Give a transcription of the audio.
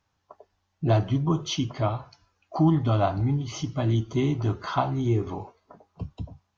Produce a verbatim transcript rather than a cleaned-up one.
La Dubočica coule dans la municipalité de Kraljevo.